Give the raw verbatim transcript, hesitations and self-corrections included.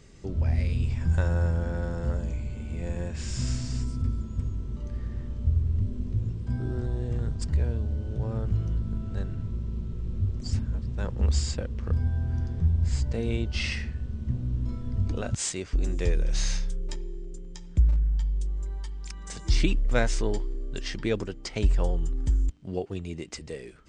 Away. Uh, yes. Uh, let's go one, and then let's have that on a separate stage. Let's see if we can do this. It's a cheap vessel that should be able to take on what we need it to do.